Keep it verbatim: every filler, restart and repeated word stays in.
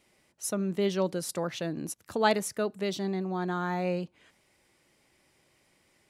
some visual distortions, kaleidoscope vision in one eye.